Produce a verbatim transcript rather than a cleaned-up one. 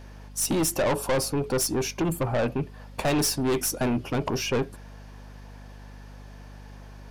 Sie ist der Auffassung, dass ihr Stimmverhalten keineswegs ein Blankoscheck